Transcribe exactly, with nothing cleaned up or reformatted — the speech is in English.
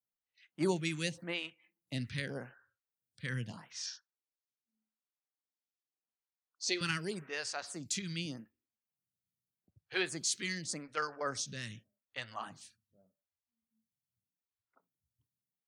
You will be with me in para, paradise. See, when I read this, I see two men who is experiencing their worst day in life.